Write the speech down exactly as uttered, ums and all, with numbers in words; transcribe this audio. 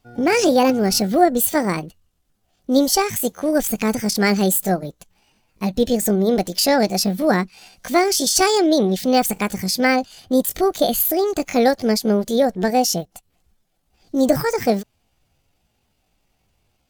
מה היה לנו השבוע בספרד? נמשך סיקור הפסקת החשמל ההיסטורית. על פי פרסומים בתקשורת השבוע, כבר שישה ימים לפני הפסקת החשמל נצפו כ-עשרים תקלות משמעותיות ברשת. מדוחות החברה